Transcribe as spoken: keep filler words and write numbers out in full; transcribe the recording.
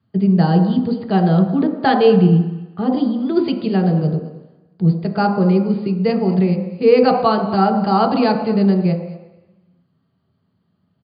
ಅದರಿಂದ ಈ ಪುಸ್ತಕನ ಹುಡುಕ್ತಾನೇ ಇದ್ದೀನಿ, ಆದರೆ ಇನ್ನೂ ಸಿಕ್ಕಿಲ್ಲ ನನಗದು. ಪುಸ್ತಕ ಕೊನೆಗೂ ಸಿಗದೆ ಹೋದರೆ ಹೇಗಪ್ಪ ಅಂತ ಗಾಬರಿ ಆಗ್ತಿದೆ ನನಗೆ.